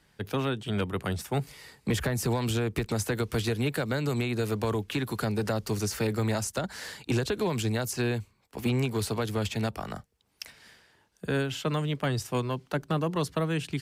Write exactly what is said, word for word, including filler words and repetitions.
Doktorze, dzień dobry Państwu. Mieszkańcy Łomży piętnastego października będą mieli do wyboru kilku kandydatów ze swojego miasta. I dlaczego łomżyniacy powinni głosować właśnie na Pana? Szanowni Państwo, no tak na dobrą sprawę, jeśli